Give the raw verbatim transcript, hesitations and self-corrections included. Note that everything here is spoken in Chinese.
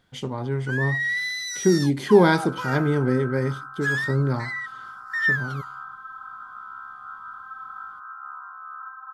是吧？就是什么 Q 以 Q S 排名为为就是衡量，是吧？